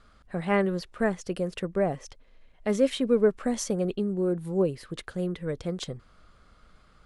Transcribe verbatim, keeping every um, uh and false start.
Her hand was pressed against her breast, as if she were repressing an inward voice which claimed her attention.